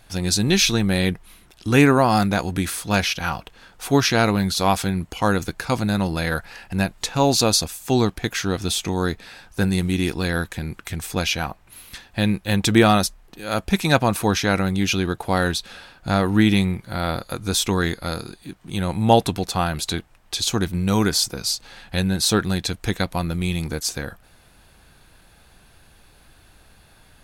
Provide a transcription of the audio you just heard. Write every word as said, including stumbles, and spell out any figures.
something is initially made, later on that will be fleshed out. Foreshadowing is often part of the covenantal layer, and that tells us a fuller picture of the story than the immediate layer can can flesh out. And and to be honest, uh, picking up on foreshadowing usually requires uh, reading uh, the story, uh, you know, multiple times to to sort of notice this, and then certainly to pick up on the meaning that's there.